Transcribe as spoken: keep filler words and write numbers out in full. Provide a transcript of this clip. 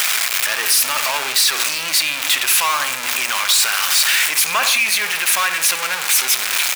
that it's not always so easy to define in ourselves. It's much easier to define in someone else, isn't it?